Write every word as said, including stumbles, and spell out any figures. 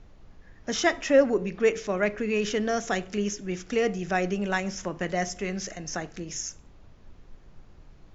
A shared trail would be great for recreational cyclists with clear dividing lines for pedestrians and cyclists.